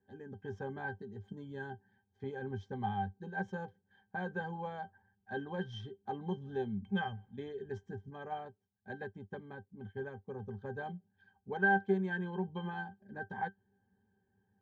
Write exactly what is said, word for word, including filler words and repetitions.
الانقسامات الإثنية في المجتمعات. للأسف هذا هو الوجه المظلم نعم. للاستثمارات التي تمت من خلال كرة القدم، ولكن يعني ربما نتحدث